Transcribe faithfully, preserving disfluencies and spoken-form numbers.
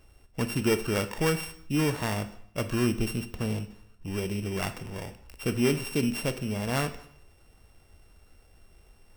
Once you go through our course, you will have a brewery business plan ready to rock and roll. So if you're interested in checking that out,